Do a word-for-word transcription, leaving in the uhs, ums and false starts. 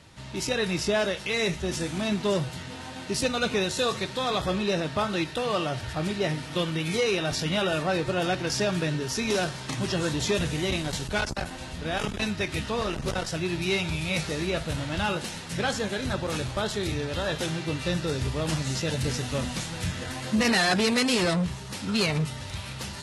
Quisiera iniciar este segmento diciéndoles que deseo que todas las familias de Pando y todas las familias donde llegue la señal de Radio Perla del Acre sean bendecidas, muchas bendiciones que lleguen a su casa, realmente que todo les pueda salir bien en este día fenomenal. Gracias, Karina, por el espacio y de verdad estoy muy contento de que podamos iniciar este sector. De nada, bienvenido. Bien.